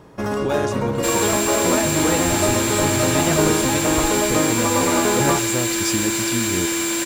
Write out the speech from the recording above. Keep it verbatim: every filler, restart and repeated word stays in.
Ouais, ça va comme ça. Ouais, ouais, c'est une manière, ouais, c'est une manière par contre, c'est une manière. Ouais, c'est ça, parce que c'est une attitude.